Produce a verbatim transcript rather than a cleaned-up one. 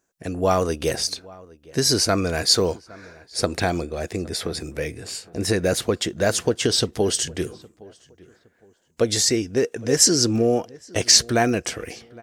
and wow the guest. This is something I saw some time ago. I think this was in Vegas. And say that's what you that's what you're supposed to do. But you see, th- this is more explanatory.